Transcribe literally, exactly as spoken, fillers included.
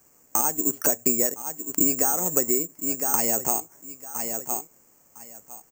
आज उसका टीजर आज ग्यारह बजे आया था आया था आया था